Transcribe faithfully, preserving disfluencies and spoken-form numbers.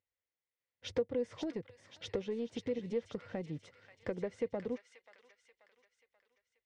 Что происходит? Что же ей теперь в детках ходить, когда все подруги...